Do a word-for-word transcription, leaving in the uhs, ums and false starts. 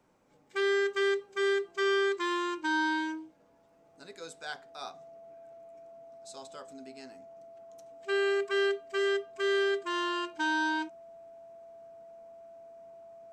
Then it goes back up. So I'll start from the beginning.